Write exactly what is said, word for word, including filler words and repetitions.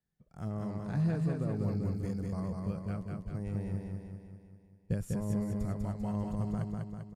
Um, I had something I wanted to vent about, but I was playing that song talking about my mom. I'm like,